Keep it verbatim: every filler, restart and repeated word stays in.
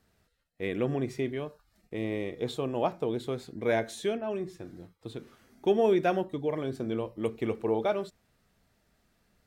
eh, los municipios, eh, eso no basta, porque eso es reacción a un incendio. Entonces, ¿cómo evitamos que ocurran los incendios? Los, los que los provocaron